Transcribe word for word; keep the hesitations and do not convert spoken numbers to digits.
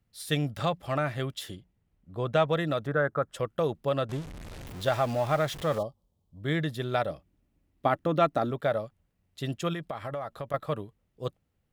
ସିଂଦ୍ଧଫଣା ହେଉଛି ଗୋଦାବରୀ ନଦୀର ଏକ ଛୋଟ ଉପନଦୀ ଯାହା ମହାରାଷ୍ଟ୍ରର ବୀଡ୍ ଜିଲ୍ଲାର ପାଟୋଦା ତାଲୁକାର ଚିଞ୍ଚୋଲି ପାହାଡ଼ ଆଖପାଖରୁ ଉତ୍ପନ୍ନ ।